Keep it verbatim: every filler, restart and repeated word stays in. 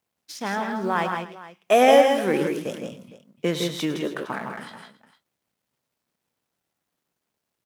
sound like everything is due to karma.